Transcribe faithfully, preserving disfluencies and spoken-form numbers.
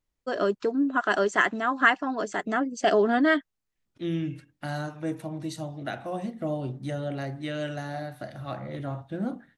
Người ở chung hoặc là ở sát nhau, hai phòng ở sát nhau thì sẽ ổn hơn ha. Ừ, à, về phòng thì Sòn cũng đã coi hết rồi, giờ là giờ là phải hỏi Rọt trước